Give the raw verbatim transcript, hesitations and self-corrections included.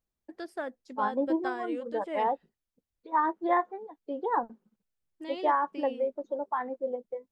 तो सच बात खाने के लिए बता रही मन हूँ हो जाता तुझे। है यार। प्यास व्यास नहीं लगती क्या? नहीं जैसे प्यास लगती। लग गई तो चलो पानी पी लेते हैं।